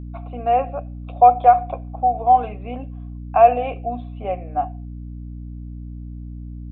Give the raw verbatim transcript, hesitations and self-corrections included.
Martinez, trois cartes couvrant les îles Aleutiennes.